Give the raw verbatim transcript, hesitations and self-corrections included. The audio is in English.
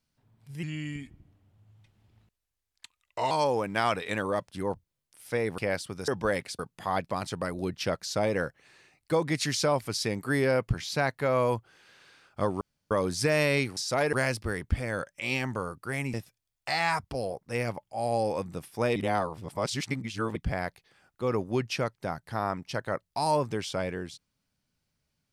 The Oh, and now to interrupt your favorite cast with a break, pod sponsored by Woodchuck Cider. Go get yourself a sangria, prosecco, a rosé, cider, raspberry, pear, amber, Granny Smith, apple. They have all of the flavors. Your pack. Go to woodchuck dot com. Check out all of their ciders.